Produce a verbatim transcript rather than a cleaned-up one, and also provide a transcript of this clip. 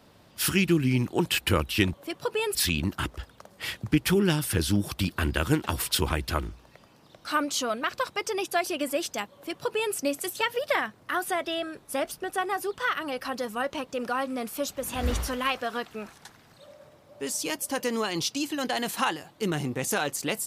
Fridolin und Törtchen Wir probieren's. ziehen ab. Bitulla versucht, die anderen aufzuheitern. Kommt schon, mach doch bitte nicht solche Gesichter. Wir probieren's nächstes Jahr wieder. Außerdem, selbst mit seiner Superangel konnte Wolpek dem goldenen Fisch bisher nicht zu Leibe rücken. Bis jetzt hat er nur einen Stiefel und eine Falle. Immerhin besser als letztes